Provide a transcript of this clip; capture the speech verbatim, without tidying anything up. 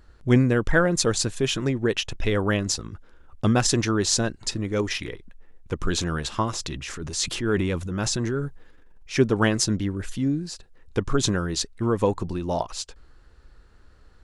When their parents are sufficiently rich to pay a ransom, a messenger is sent to negotiate. The prisoner is hostage for the security of the messenger. Should the ransom be refused, the prisoner is irrevocably lost.